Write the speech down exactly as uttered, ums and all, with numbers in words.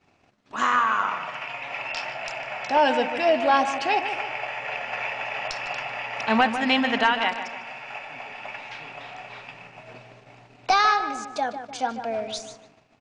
Wow. That was a good last trick. And what's the name of the dog act? Dogs Jump Jumpers.